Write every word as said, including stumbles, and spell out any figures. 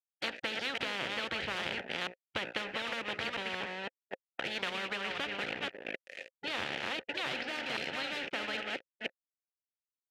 if they do get it, they'll be fine. But the vulnerable people, you know, are really suffering. Yeah, I, yeah, exactly. Like I said, like